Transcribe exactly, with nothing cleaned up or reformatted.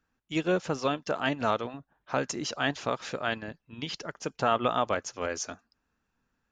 Ihre versäumte Einladung halte ich einfach für eine nicht akzeptable Arbeitsweise.